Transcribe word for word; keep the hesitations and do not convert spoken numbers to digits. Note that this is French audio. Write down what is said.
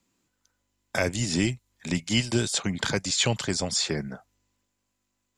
À Visé, les guildes sont une tradition très ancienne.